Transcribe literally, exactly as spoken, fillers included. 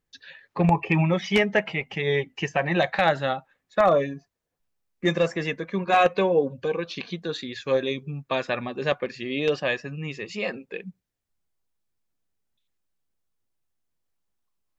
como que uno sienta que, que, que están en la casa, ¿sabes? Mientras que siento que un gato o un perro chiquito sí suelen pasar más desapercibidos, a veces ni se sienten.